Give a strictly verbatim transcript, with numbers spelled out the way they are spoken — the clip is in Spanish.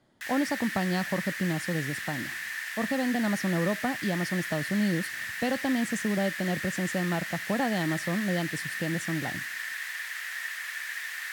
Hoy nos acompaña Jorge Pinazo desde España. Jorge vende en Amazon Europa y Amazon Estados Unidos, pero también se asegura de tener presencia de marca fuera de Amazon mediante sus tiendas online.